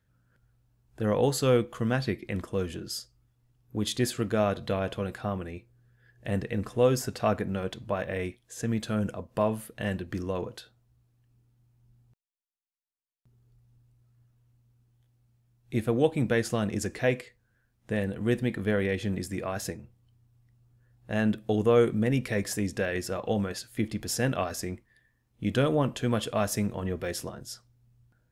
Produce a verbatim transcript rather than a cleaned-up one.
There are also chromatic enclosures, which disregard diatonic harmony and enclose the target note by a semitone above and below it. If a walking bass line is a cake, then rhythmic variation is the icing. And although many cakes these days are almost fifty percent icing, you don't want too much icing on your bass lines.